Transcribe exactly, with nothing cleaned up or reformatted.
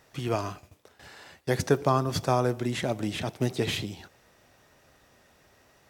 bývá. Jak jste Pánu stále blíž a blíž a to mě těší.